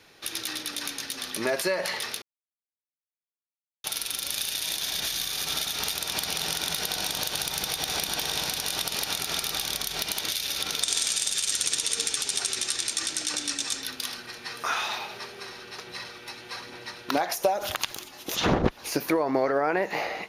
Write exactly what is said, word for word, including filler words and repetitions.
And that's it. Next up is to throw a motor on it